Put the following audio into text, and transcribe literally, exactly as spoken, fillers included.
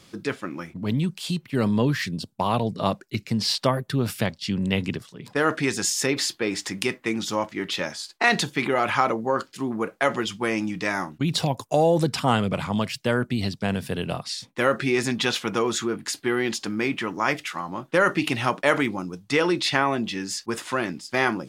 differently. When you keep your emotions bottled up, it can start to affect you negatively. Therapy is a safe space to get things off your chest and to figure out how to work through whatever's weighing you down. We talk all the time about how much therapy has benefited us. Therapy isn't just for those who have experienced a major life trauma. Therapy can help everyone with daily challenges with friends, family,